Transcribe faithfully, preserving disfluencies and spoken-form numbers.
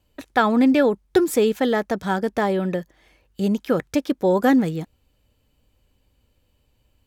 ടൗണിൻറെ ഒട്ടും സേഫല്ലാത്ത ഭാഗത്തായോണ്ട് എനിക്ക് ഒറ്റയ്ക്ക് പോകാൻ വയ്യ.